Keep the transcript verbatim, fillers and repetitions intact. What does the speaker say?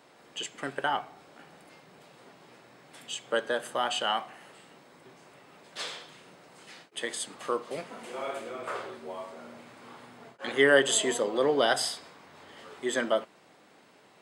just primp it out. Spread that flash out. Take some purple. And here I just use a little less, using about